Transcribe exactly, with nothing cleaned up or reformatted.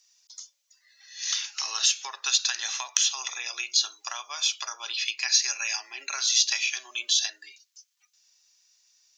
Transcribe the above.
A les portes tallafocs se'ls realitzen proves per verificar si realment resisteixen un incendi.